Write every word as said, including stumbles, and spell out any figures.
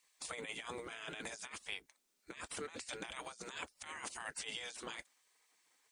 between a young man and his athlete, not to mention that it was not fair of her to use my